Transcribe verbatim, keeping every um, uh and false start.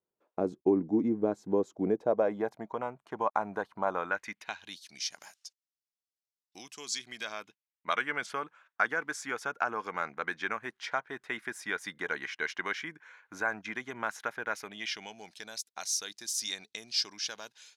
از الگویی وسواسگونه تبعیت می‌کنند که با اندک ملالتی تحریک می‌شود. او توضیح می‌دهد برای مثال اگر به سیاست علاقه‌مند و به جناح چپ طیف سیاسی گرایش داشته باشید، زنجیره مصرف رسانه‌ای شما ممکن است از سایت سی ان ان شروع شود